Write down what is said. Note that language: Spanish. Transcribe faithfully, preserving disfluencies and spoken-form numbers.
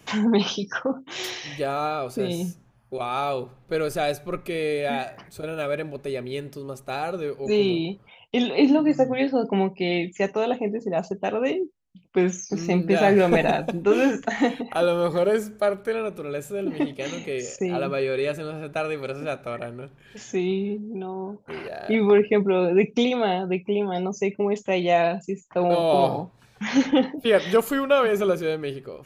México. Ya, o sea, Sí, es... Wow. Pero, o sea, ¿es porque ah, suelen haber embotellamientos más tarde o como... sí. Es, es lo que está curioso, como que si a toda la gente se le hace tarde, pues se Mm, empieza a ya. aglomerar. Entonces, A lo mejor es parte de la naturaleza del mexicano que a la sí, mayoría se nos hace tarde y por eso se atora, ¿no? sí, no. Y Y ya. por ejemplo, de clima, de clima, no sé cómo está allá, si está como, No. como... Fíjate, yo fui una vez a la Ciudad de México.